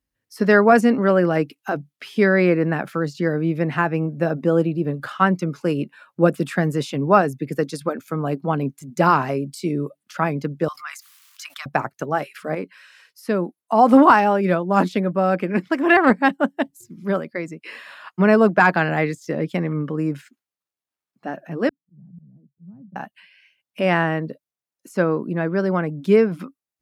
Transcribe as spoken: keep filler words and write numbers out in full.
So there wasn't really like a period in that first year of even having the ability to even contemplate what the transition was, because I just went from like wanting to die to trying to build myself to get back to life, right? So all the while, you know, launching a book and like whatever. It's really crazy. When I look back on it, I just, I can't even believe that I lived that. And so, you know, I really want to give